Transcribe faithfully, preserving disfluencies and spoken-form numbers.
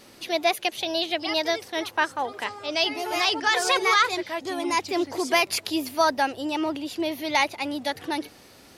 Musimy deskę przenieść, żeby nie dotknąć pachołka. Naj, były, najgorsze były była... Na tym, były na tym kubeczki z wodą i nie mogliśmy wylać ani dotknąć